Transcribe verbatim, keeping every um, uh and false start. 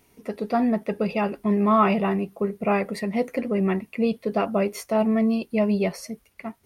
Esitatud andmete põhjal on maaelanikul praegusel hetkel võimalik liituda vaid Starmani ja Viasatiga.